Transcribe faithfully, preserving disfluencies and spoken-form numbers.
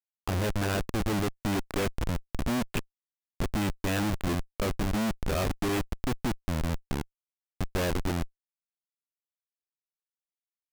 I have not overlooked the objection to each of the advantages of the least operated system that is